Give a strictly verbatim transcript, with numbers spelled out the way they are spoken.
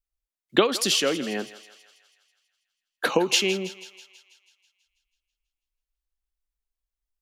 Goes to show you, man, coaching